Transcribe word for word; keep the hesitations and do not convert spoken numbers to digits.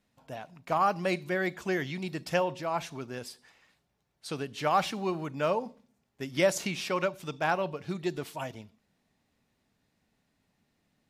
that. God made very clear, you need to tell Joshua this so that Joshua would know that yes, he showed up for the battle, but who did the fighting?